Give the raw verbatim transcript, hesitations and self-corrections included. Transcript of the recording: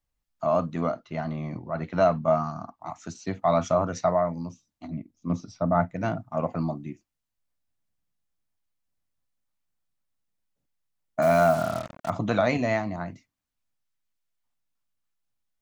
أقضي وقت يعني، وبعد كده أبقى في الصيف على شهر سبعة ونص، يعني في نص سبعة كده هروح المالديف. آه، أخد العيلة يعني عادي.